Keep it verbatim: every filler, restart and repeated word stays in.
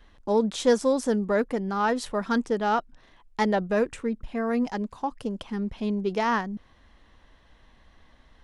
Old chisels and broken knives were hunted up, and a boat repairing and caulking campaign began.